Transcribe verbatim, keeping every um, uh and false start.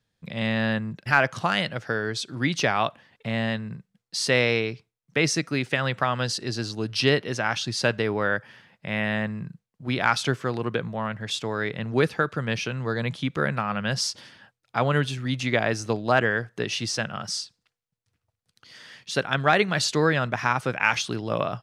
and had a client of hers reach out and say, basically, Family Promise is as legit as Ashley said they were. And we asked her for a little bit more on her story. And with her permission, we're going to keep her anonymous. I want to just read you guys the letter that she sent us. She said, "I'm writing my story on behalf of Ashley Loa.